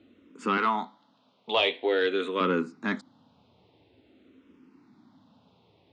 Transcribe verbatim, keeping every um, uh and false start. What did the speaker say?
So I don't like where there's a lot of... Ex-